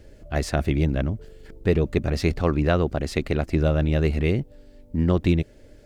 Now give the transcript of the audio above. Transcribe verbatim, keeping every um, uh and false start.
a esa vivienda, ¿no? Pero que parece que está olvidado, parece que la ciudadanía de Jerez no tiene